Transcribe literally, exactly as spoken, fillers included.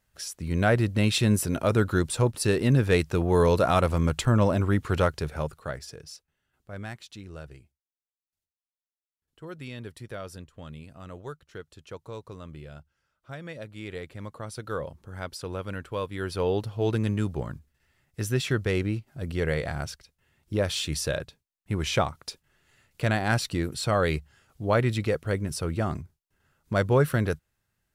The United Nations and other groups hope to innovate the world out of a maternal and reproductive health crisis. By Max G. Levy. Toward the end of two thousand twenty, on a work trip to Chocó, Colombia, Jaime Aguirre came across a girl, perhaps eleven or twelve years old, holding a newborn. "Is this your baby?" Aguirre asked. "Yes," she said. He was shocked. "Can I ask you, sorry, why did you get pregnant so young?" "My boyfriend at